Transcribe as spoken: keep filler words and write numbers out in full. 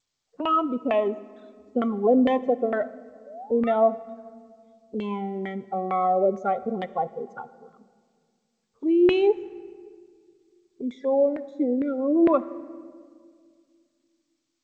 com because some Linda took our email and our website, Potomac Life Foods dot com. Please be sure to